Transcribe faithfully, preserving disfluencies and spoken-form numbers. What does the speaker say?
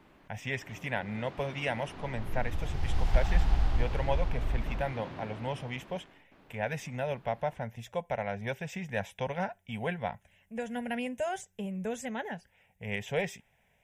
Así es, Cristina, no podíamos comenzar estos episcopases de otro modo que felicitando a los nuevos obispos que ha designado el Papa Francisco para las diócesis de Astorga y Huelva. Dos nombramientos en dos semanas. Eso es.